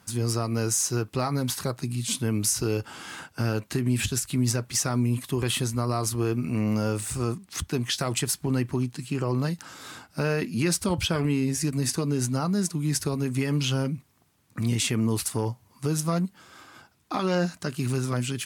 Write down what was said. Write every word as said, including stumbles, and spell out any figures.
związane z planem strategicznym, z tymi wszystkimi zapisami, które się znalazły w, w tym kształcie wspólnej polityki rolnej. Jest to obszar mi z jednej strony znany, z drugiej strony wiem, że niesie mnóstwo wyzwań, ale takich wyzwań w życiu